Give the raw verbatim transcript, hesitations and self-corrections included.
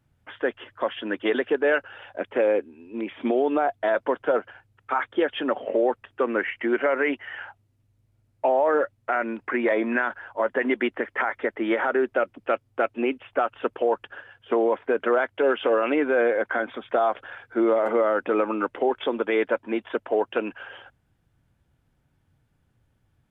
costion the Gaelic there at uh, Nismona Eberter package in a hort done the Sturari or and Priamna or then you beat the tacket the Yeharu that, that that needs that support. So if the directors or any of the council staff who are who are delivering reports on the day that need support and